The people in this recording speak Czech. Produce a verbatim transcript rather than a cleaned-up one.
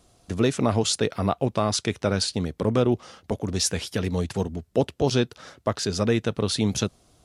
vliv na hosty a na otázky, které s nimi proberu. Pokud byste chtěli moji tvorbu podpořit, pak si zadejte prosím před